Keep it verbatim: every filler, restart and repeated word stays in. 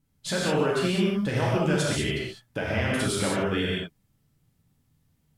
sent over a team to help investigate. The Hams discovered the